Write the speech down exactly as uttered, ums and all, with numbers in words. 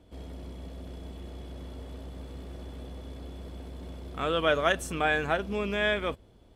Also bei dreizehn Meilen Halbmond, ne, wir